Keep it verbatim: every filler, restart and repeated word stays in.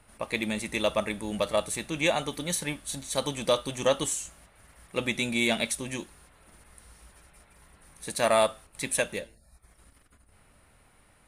pakai Dimensity delapan ribu empat ratus itu dia AnTuTu-nya satu juta tujuh ratus, lebih tinggi yang X tujuh secara chipset ya.